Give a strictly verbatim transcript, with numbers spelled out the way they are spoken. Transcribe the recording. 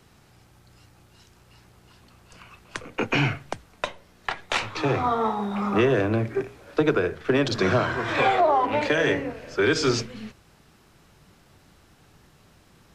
Okay. Oh. Yeah, and uh, look at that. Pretty interesting, huh? Okay. So this is